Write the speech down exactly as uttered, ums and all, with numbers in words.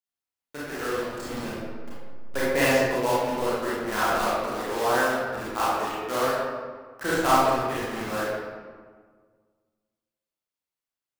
Like fancy football people are freaking out about the waiver wire and the top issues are. Chris Thompson's going to be like